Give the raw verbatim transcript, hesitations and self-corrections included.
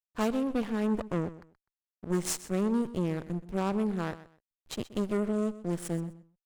Hiding behind the oak, with straining ear and throbbing heart, she eagerly listened.